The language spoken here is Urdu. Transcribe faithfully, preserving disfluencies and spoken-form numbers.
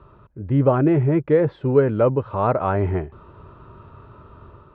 دیوانے ہیں کہ سوئے لب خار آئے ہیں